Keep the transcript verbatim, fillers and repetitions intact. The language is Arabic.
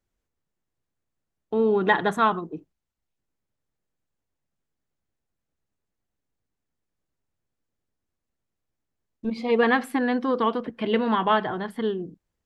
اوه لا، ده صعبة دي. مش هيبقى نفس ان انتوا تقعدوا تتكلموا مع بعض او نفس ال...